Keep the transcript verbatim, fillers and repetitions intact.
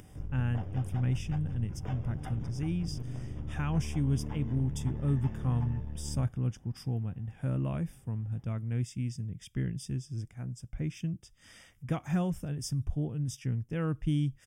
and inflammation and its impact on disease, how she was able to overcome psychological trauma in her life from her diagnoses and experiences as a cancer patient, gut health and its importance during therapy,